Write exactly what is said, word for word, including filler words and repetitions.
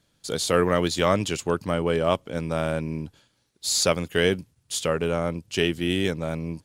So I started when I was young, just worked my way up, and then seventh grade started on J V, and then